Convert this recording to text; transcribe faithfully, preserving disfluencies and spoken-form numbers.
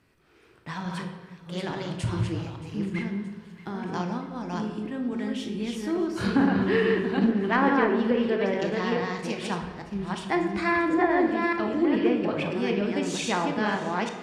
然后就给老雷穿上衣服。嗯，姥姥嘛，老你认不认识耶稣？然后就一个一个的给他介绍。但是他那屋里边有什么？有一个小的。